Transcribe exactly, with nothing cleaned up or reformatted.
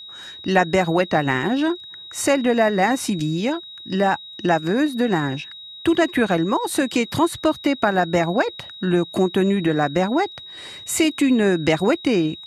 la berouette à linge, celle de la lessivière, la laveuse de linge. Tout naturellement, ce qui est transporté par la berouette, le contenu de la berouette, c'est une berouettée